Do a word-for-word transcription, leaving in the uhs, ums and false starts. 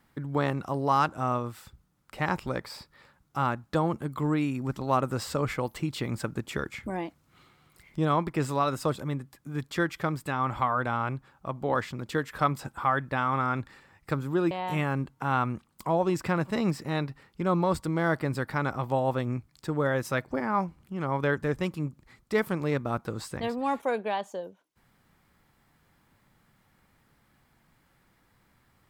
when a lot of Catholics uh, don't agree with a lot of the social teachings of the church. Right. You know, because a lot of the social, I mean, the, the church comes down hard on abortion. The church comes hard down on, comes really, yeah. and um, all these kind of things. And, you know, most Americans are kind of evolving to where it's like, well, you know, they're they're thinking differently about those things. They're more progressive.